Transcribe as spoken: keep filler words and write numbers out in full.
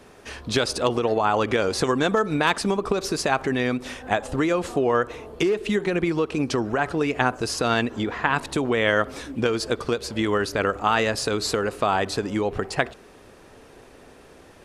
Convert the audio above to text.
just a little while ago. So remember, maximum eclipse this afternoon at three oh four. If you're going to be looking directly at the sun, you have to wear those eclipse viewers that are I S O certified so that you will protect